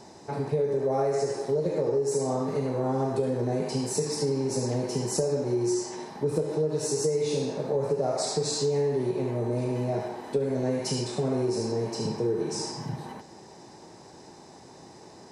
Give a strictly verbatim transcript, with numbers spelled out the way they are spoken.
Compared the rise of political Islam in Iran during the nineteen sixties and nineteen seventies with the politicization of Orthodox Christianity in Romania during the nineteen twenties and nineteen thirties.